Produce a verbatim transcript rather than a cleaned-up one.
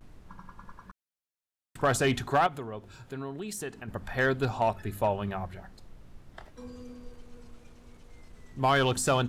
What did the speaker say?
Press A to grab the rope, then release it and prepare the hotly falling object. Mario looks so